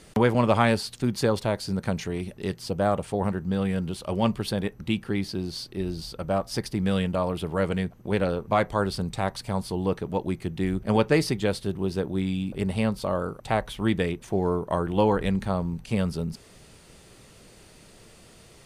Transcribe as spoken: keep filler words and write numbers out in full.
We have one of the highest food sales taxes in the country. It's about a four hundred million dollars. Just a one percent decrease is, is about sixty million dollars of revenue. We had a bipartisan tax council look at what we could do. And what they suggested was that we enhance our tax rebate for our lower income Kansans.